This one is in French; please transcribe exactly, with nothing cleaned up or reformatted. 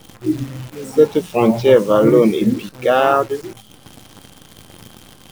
Cette frontière wallonne et picarde